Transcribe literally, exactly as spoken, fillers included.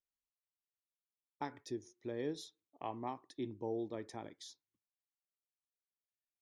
Active players are marked in bold italics.